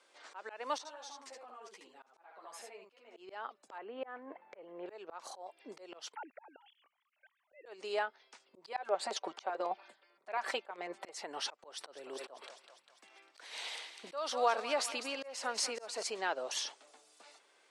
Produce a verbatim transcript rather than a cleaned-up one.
Hablaremos a las once con Olcina para conocer en qué medida palían el nivel bajo de los Pero el día, ya lo has escuchado, trágicamente se nos ha puesto de luto. Dos guardias civiles han sido asesinados.